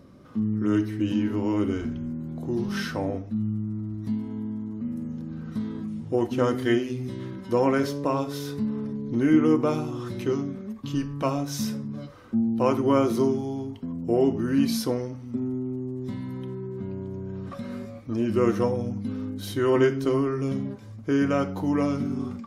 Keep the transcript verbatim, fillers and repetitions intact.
Le cuivre des couchants. Aucun cri dans l'espace, nulle barque qui passe, pas d'oiseaux au buisson, ni de gens sur les tôles, et la couleur